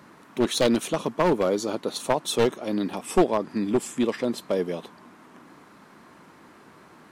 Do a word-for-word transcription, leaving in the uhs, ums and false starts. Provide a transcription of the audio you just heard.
Durch seine flache Bauweise hat das Fahrzeug einen hervorragenden Luftwiderstandsbeiwert.